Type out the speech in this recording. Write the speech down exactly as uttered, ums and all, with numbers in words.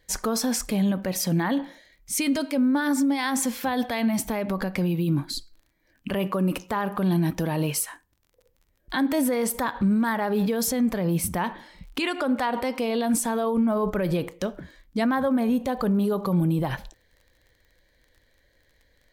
Las cosas que en lo personal siento que más me hace falta en esta época que vivimos: reconectar con la naturaleza. Antes de esta maravillosa entrevista, quiero contarte que he lanzado un nuevo proyecto llamado Medita Conmigo Comunidad.